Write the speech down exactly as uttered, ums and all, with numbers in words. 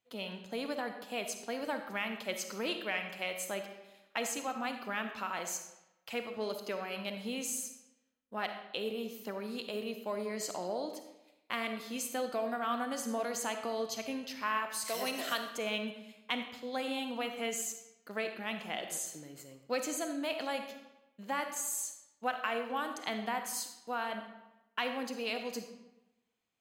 play with our kids, play with our grandkids, great grandkids. Like, I see what my grandpa is capable of doing, and he's what, eighty-three, eighty-four years old, and he's still going around on his motorcycle, checking traps, going hunting, and playing with his great grandkids. That's amazing. Which is amazing. Like, that's what I want, and that's what I want to be able to